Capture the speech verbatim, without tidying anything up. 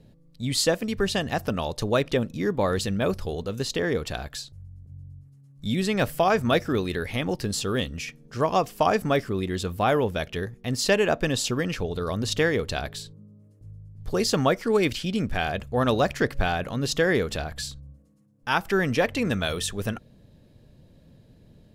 Use seventy percent ethanol to wipe down ear bars and mouth hold of the Stereotax. Using a five microliter Hamilton syringe, draw up five microliters of viral vector and set it up in a syringe holder on the Stereotax. Place a microwaved heating pad or an electric pad on the Stereotax. After injecting the mouse with an